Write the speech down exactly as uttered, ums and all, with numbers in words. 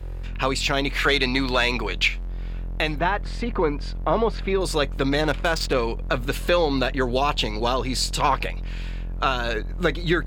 how he's trying to create a new language. And that sequence almost feels like the manifesto of the film that you're watching while he's talking. Uh, like, you're